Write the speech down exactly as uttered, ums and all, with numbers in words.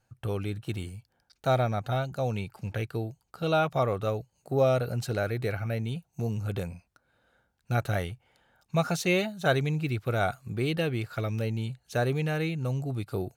द' लिरगिरि तारानाथआ गावनि खुंथायखौ खोला भारतआव गुवार ओनसोलारि देरहानायनि मुं होदों, नाथाय माखासे जारिमिनगिरिफोरा बे दाबि खालामनायनि जारिमिनारि नंगुबैखौ